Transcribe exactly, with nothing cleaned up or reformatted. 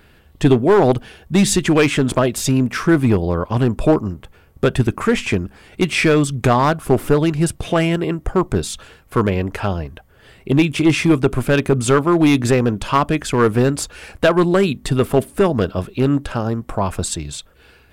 To the world, these situations might seem trivial or unimportant, but to the Christian, it shows God fulfilling His plan and purpose for mankind. In each issue of the Prophetic Observer, we examine topics or events that relate to the fulfillment of end-time prophecies.